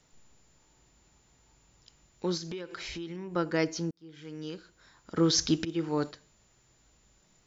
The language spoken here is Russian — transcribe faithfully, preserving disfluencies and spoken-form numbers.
узбек фильм богатенький жених русский перевод